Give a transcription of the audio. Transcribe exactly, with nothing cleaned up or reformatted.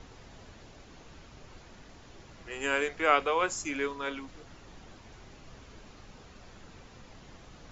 Меня Олимпиада Васильевна любит.